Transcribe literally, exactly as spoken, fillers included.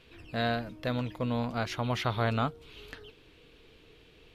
তেমন কোনো সমস্যা হয় না।